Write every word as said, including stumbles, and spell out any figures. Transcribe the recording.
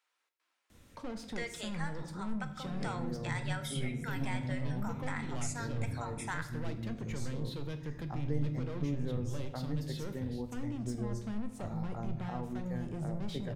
對其他同學不公道，也有損外界對香港大學生的看法。